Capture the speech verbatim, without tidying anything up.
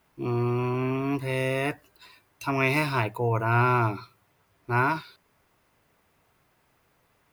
อืมเพชรทำไงให้หายโกรธอ่ะนะ